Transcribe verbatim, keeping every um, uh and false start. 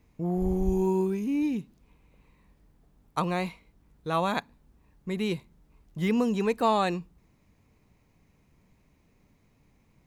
อุ้ยเอาไงเราอะไม่ดียิ้มมึงยิ้มไว้ก่อน